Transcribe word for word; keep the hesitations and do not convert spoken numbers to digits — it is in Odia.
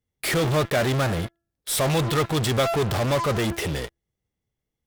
ବିକ୍ଷୋଭକାରୀମାନେ ସମୁଦ୍ରକୁ ଯିବାକୁ ଧମକ ଦେଇଥିଲେ।